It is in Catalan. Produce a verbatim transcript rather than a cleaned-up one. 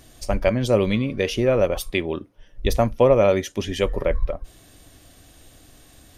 Els tancaments d'alumini d'eixida de vestíbul i estan fora de la disposició correcta.